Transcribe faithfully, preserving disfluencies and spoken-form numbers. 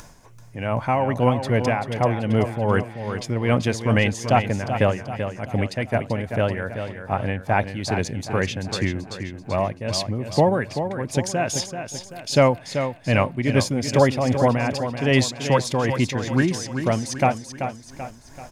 You know, how are we going to adapt? How are we going to move forward so that we don't just remain stuck in that failure? How can we take that point of failure uh, and in fact use it as inspiration to, to well, I guess, move forward toward success? So, you know, we do this in the storytelling format. Today's short story features Reese from Scott.